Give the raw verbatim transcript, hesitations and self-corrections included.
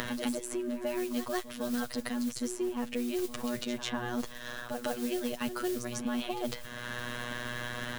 and it seemed very neglectful not to come to see after you, poor dear child, but, but really I couldn't raise my head.